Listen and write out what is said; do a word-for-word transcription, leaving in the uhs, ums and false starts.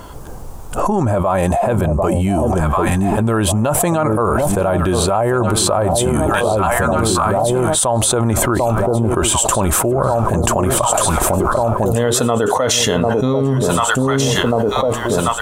Whom have I in heaven but you? And there is nothing on earth that I desire besides you. Psalm seventy-three, verses twenty-four and twenty-five. And there's another question. Whom? Another question.